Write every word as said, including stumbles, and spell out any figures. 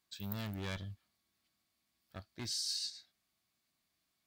fungsinya biar praktis.